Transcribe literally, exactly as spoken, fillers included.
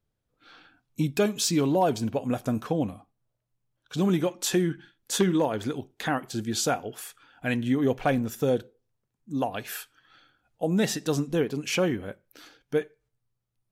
You don't see your lives in the bottom left-hand corner. Because normally you've got two two lives, little characters of yourself, and then you're playing the third life. On this, it doesn't do it. It doesn't show you it. But